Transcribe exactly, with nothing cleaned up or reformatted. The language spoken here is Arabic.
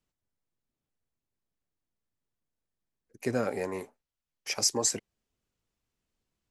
كده يعني مش حاسس مصر